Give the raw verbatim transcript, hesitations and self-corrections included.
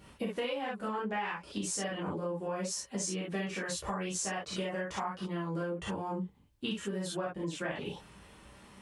If they have gone back, he said in a low voice, as the adventurous party sat together talking in a low tone, each with his weapons ready.